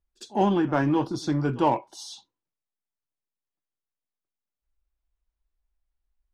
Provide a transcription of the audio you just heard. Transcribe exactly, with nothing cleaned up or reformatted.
only by noticing the dots.